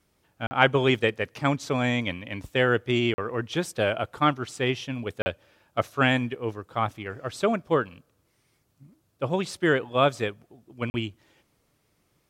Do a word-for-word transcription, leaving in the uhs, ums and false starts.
Uh, I believe that, that counseling and, and therapy or, or just a, a conversation with a, a friend over coffee are, are so important. The Holy Spirit loves it when we